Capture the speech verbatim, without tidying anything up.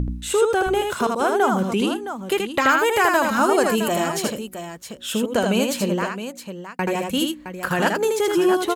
શું તમને ખબર નહોતી કે ટામેટાના ભાવ વધી ગયા છે? શું તમે છેલ્લા અઠવાડિયાથી ખડક નીચે જીવો છો?